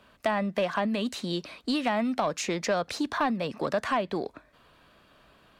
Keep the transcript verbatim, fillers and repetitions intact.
但北韩媒体依然保持着批判美国的态度。